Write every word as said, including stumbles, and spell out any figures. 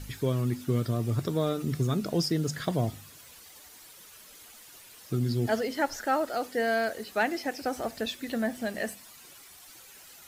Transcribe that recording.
ich vorher noch nichts gehört habe. Hat aber ein interessant aussehendes Cover. Irgendwie so. Also ich habe Scout auf der, ich meine, ich hatte das auf der Spielemesse in Essen